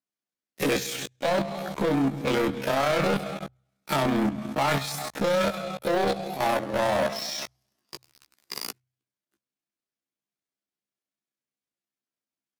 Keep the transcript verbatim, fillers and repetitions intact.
es pot completar amb pasta o arròs.